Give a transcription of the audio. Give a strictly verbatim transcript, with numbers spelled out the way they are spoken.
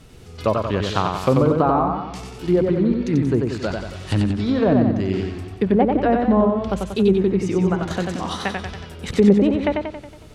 Dat wir schaffen wir da, liebe Mitinsekten, haben ihr eine Idee? Überlegt euch mal, was ihr für unsere Umwelt machen könnt. Ich bin mir sicher,